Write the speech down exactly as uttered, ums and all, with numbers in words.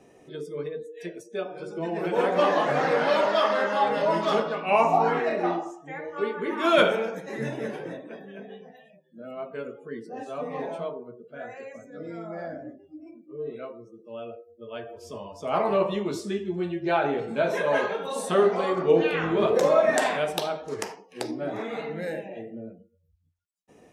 Just go ahead and take a step. Just go on. We took the offering. We, we good. No, I better preach because I'll get in trouble with the pastor. Amen. Ooh, that was a delightful song. So I don't know if you were sleeping when you got here, but that song certainly woke you up. That's my prayer. Amen. Amen. Amen.